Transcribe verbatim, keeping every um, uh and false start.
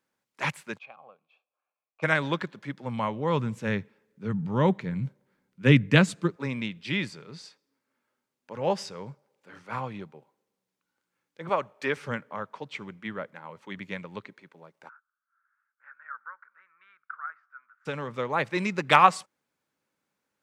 That's the challenge. Can I look at the people in my world and say, they're broken, they desperately need Jesus, but also they're valuable. Think of how different our culture would be right now if we began to look at people like that. Man, they are broken. They need Christ in the center of their life. They need the gospel.